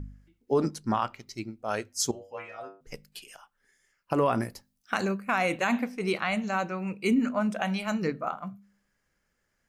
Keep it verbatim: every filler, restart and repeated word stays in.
und Marketing bei Zoo Royal Pet Care. Hallo Annette. Hallo Kai, danke für die Einladung in und an die Handelbar.